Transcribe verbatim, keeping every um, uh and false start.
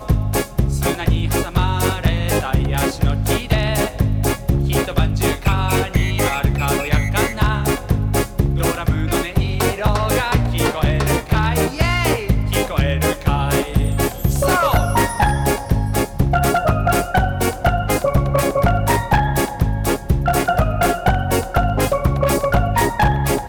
砂に挟まれたヤシの木で一晩中カーニバル軽やかなドラムの音色が聞こえるかい、イエイ聞こえるかい。そう